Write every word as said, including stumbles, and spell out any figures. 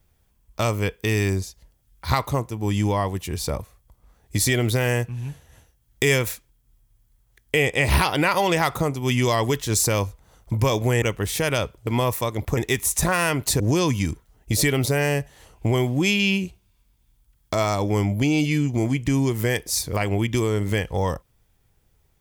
of it is how comfortable you are with yourself. You see what I'm saying? Mm-hmm. If and, and how not only how comfortable you are with yourself, but when up or shut up, the motherfucking putting it's time to will you. You see what I'm saying? When we uh when we and you when we do events, like when we do an event or